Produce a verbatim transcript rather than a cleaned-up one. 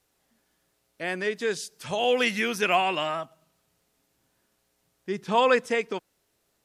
And they just totally use it all up. They totally take the